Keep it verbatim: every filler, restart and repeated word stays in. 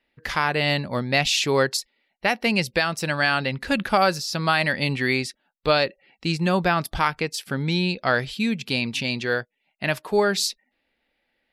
cotton or mesh shorts, that thing is bouncing around and could cause some minor injuries, but these no-bounce pockets for me are a huge game changer. And of course,